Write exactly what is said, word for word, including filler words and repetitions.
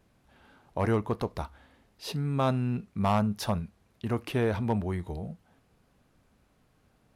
어려울 것도 없다. 십만, 만, 천 이렇게 한번 모이고